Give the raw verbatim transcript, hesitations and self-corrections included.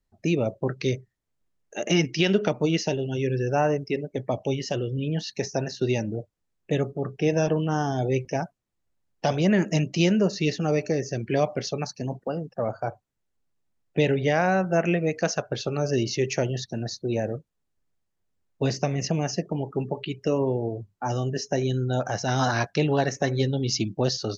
activa, porque entiendo que apoyes a los mayores de edad, entiendo que apoyes a los niños que están estudiando, pero ¿por qué dar una beca? También en- entiendo si es una beca de desempleo a personas que no pueden trabajar, pero ya darle becas a personas de dieciocho años que no estudiaron, pues también se me hace como que un poquito a dónde está yendo, a, a qué lugar están yendo mis impuestos,